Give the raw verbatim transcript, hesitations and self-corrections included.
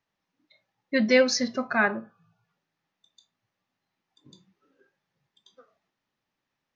Eu devo ser tocado.